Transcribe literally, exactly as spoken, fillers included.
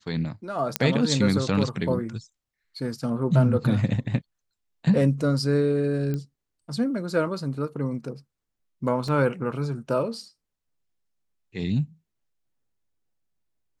fue no. No, estamos Pero sí haciendo me eso gustaron las por hobby. preguntas. Sí, estamos jugando acá. Entonces, a mí me gustaron bastante las preguntas. Vamos a ver los resultados. Ok.